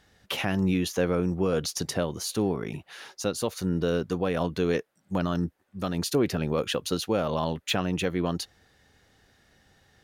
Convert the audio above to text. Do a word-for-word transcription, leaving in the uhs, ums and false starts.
can use their own words to tell the story. So that's often the the way I'll do it when I'm running storytelling workshops as well. I'll challenge everyone to